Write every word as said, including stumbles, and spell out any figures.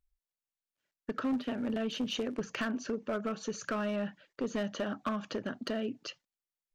The content relationship was cancelled by Rossiyskaya Gazeta after that date.